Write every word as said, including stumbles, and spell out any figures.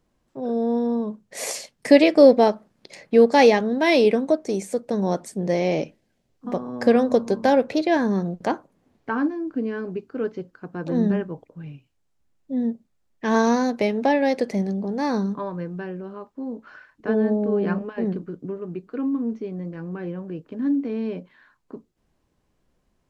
어, 그리고 막 요가 양말 이런 것도 있었던 것 같은데, 막 그런 것도 어, 따로 필요한가? 나는 그냥 미끄러질까 봐 맨발 응, 벗고 해. 응. 아, 맨발로 해도 되는구나. 어, 맨발로 하고 나는 또 오, 양말 이렇게 응, 무- 물론 미끄럼방지 있는 양말 이런 게 있긴 한데 그